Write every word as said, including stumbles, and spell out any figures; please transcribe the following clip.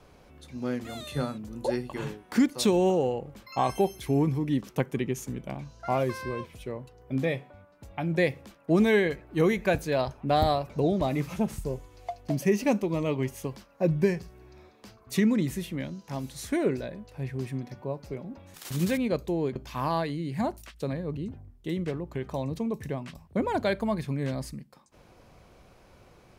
정말 명쾌한 문제 해결. 그쵸. 아, 꼭 좋은 후기 부탁드리겠습니다. 아이, 수고하십시오. 안돼 안돼 오늘 여기까지야. 나 너무 많이 받았어. 지금 세 시간 동안 하고 있어. 안돼. 질문이 있으시면 다음 주 수요일날 다시 오시면 될 것 같고요. 문쟁이가 또 다 이 해놨잖아요. 여기 게임별로 글카 어느 정도 필요한가, 얼마나 깔끔하게 정리를 해놨습니까?